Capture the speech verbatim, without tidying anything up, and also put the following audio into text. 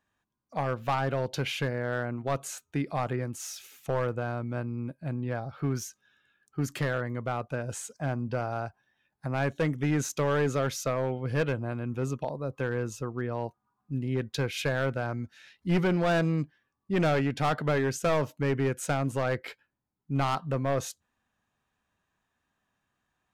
are vital to share, and what's the audience for them, and and yeah, who's who's caring about this, and uh, and I think these stories are so hidden and invisible that there is a real need to share them, even when, you know, you talk about yourself, maybe it sounds like not the most